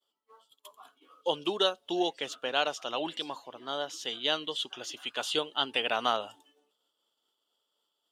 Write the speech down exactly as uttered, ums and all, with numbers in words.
Honduras tuvo que esperar hasta la última jornada sellando su clasificación ante Granada.